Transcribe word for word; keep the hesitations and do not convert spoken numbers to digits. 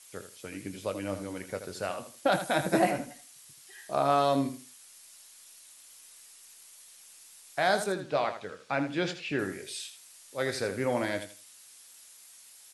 Sure. So you can just let me know if you want me to cut this out. Okay. Um, as a doctor, I'm just curious. Like I said, if you don't want to answer,